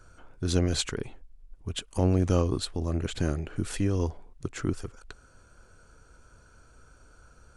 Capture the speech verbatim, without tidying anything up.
is a mystery which only those will understand who feel the truth of it.